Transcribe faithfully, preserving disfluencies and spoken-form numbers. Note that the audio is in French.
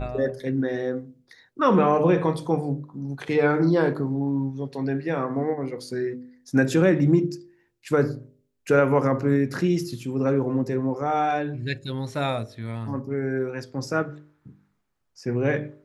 être elle-même. Non, mais en vrai, quand, quand vous, vous créez un lien et que vous vous entendez bien, à un moment, genre, c'est c'est naturel. Limite, tu vas, tu vas la voir un peu triste, tu voudras lui remonter le moral, Exactement ça, tu vois. un peu responsable. C'est vrai.